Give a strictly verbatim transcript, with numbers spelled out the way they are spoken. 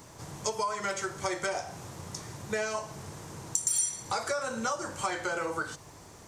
a volumetric pipette. Now, I've got another pipette over here.